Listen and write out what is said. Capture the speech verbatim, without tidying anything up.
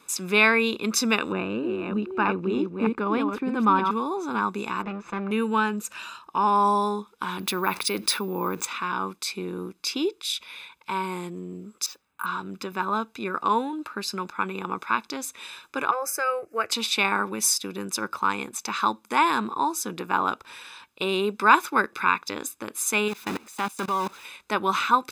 this very intimate way, week by week. We're going through the modules, and I'll be adding some new ones, all uh, directed towards how to teach and um, develop your own personal pranayama practice, but also what to share with students or clients to help them also develop a breathwork practice that's safe and accessible, that will help